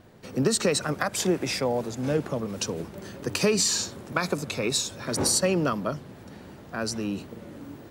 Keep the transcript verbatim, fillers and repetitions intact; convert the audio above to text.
In this case, I'm absolutely sure there's no problem at all. The case, the back of the case has the same number as the